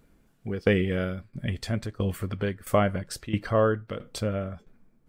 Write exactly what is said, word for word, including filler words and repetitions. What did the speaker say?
with a uh, a tentacle for the big five X P card, but uh,